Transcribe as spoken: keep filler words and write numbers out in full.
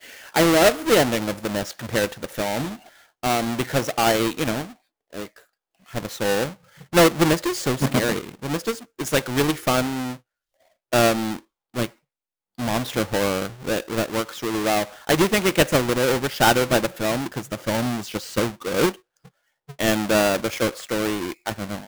I love the ending of The Mist compared to the film, um, because I, you know, like, have a soul. No, The Mist is so scary. The Mist is, is like, really fun, um, like, monster horror that, that works really well. I do think it gets a little overshadowed by the film, because the film is just so good, and uh, the short story, I don't know,